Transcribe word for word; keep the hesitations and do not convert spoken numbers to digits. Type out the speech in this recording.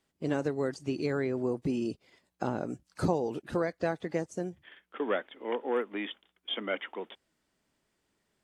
In other words, the area will be um, cold. Correct, Doctor Getson? Correct, or, or at least symmetrical to